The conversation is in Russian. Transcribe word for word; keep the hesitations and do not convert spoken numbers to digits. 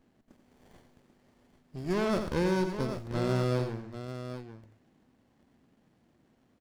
Я это знаю.